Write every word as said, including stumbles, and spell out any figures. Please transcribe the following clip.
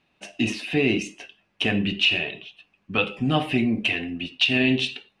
What is faced can be changed, but nothing can be changed